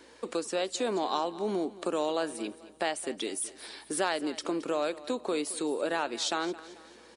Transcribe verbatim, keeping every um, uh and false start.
Posvećujemo albumu Prolazi, Passages, zajedničkom projektu koji su Ravi Shankar,